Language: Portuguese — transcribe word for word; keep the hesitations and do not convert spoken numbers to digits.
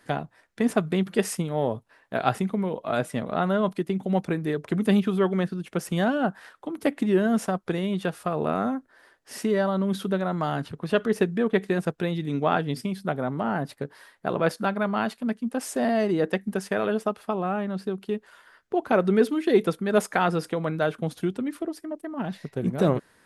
Cara, pensa bem, porque assim, ó, é, assim como eu, assim, ah, não, porque tem como aprender, porque muita gente usa o argumento do tipo assim, ah, como que a criança aprende a falar se ela não estuda gramática? Você já percebeu que a criança aprende linguagem sem estudar gramática? Ela vai estudar gramática na quinta série, e até a quinta série ela já sabe falar e não sei o quê. Pô, cara, do mesmo jeito, as primeiras casas que a humanidade construiu também foram sem matemática, tá ligado? Então,